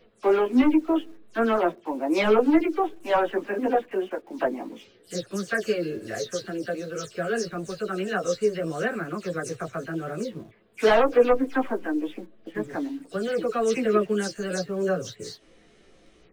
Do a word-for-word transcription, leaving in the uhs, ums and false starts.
Con los médicos no nos las pongan, ni a los médicos ni a las enfermeras que les acompañamos. Les consta que el, a esos sanitarios de los que hablan les han puesto también la dosis de Moderna, ¿no? Que es la que está faltando ahora mismo. Claro que es lo que está faltando, sí, exactamente. ¿Cuándo le tocaba a usted sí, vacunarse de la segunda dosis?